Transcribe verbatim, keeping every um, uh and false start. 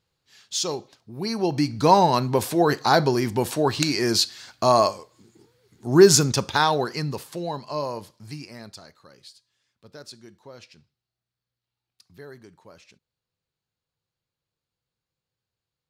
So we will be gone before, I believe, before he is uh, risen to power in the form of the Antichrist. But that's a good question. Very good question.